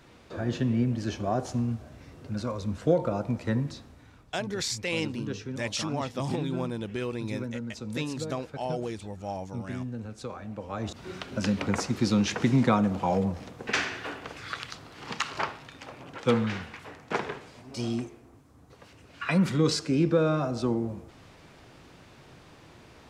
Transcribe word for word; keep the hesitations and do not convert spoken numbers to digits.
Teilchen nehmen, diese schwarzen, die man so aus dem Vorgarten kennt. Understanding that you aren't the only one in the building and things don't always revolve around. Dann hat so einen Bereich, also im Prinzip wie so ein Spinnengarn im Raum. Ähm, die Einflussgeber, also